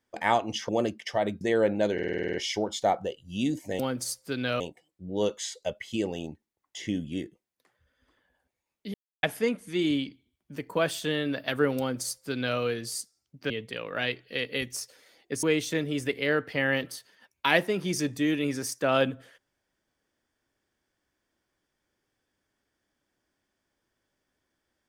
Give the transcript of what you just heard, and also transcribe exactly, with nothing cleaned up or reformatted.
out and try, want to try to there another shortstop that you think wants to know looks appealing to you? Yeah, I think the the question that everyone wants to know is the deal, right? It, it's it's situation. He's the heir apparent. I think he's a dude and he's a stud.